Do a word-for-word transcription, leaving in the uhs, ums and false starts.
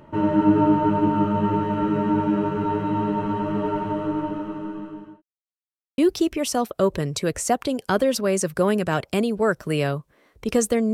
You keep yourself open to accepting others' ways of going about any work, Leo, because they're